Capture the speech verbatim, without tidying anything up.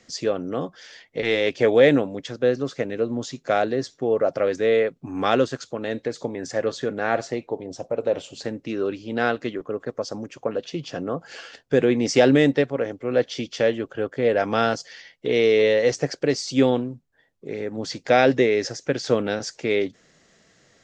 ¿no? Eh, que bueno, muchas veces los géneros musicales por a través de malos exponentes comienza a erosionarse y comienza a perder su sentido original, que yo creo que pasa mucho con la chicha, ¿no? Pero inicialmente, por ejemplo, la chicha yo creo que era más eh, esta expresión eh, musical de esas personas que